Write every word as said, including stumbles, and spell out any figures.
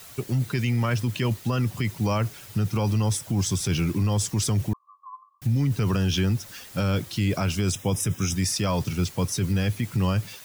um bocadinho mais do que é o plano curricular natural do nosso curso, ou seja, o nosso curso é um curso muito abrangente, uh, que às vezes pode ser prejudicial, outras vezes pode ser benéfico, não é?